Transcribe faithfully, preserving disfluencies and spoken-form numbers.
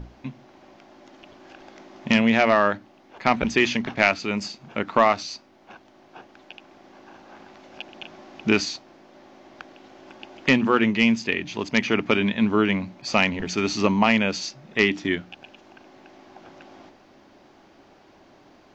And we have our compensation capacitance across this inverting gain stage. Let's make sure to put an inverting sign here. So this is a minus A two.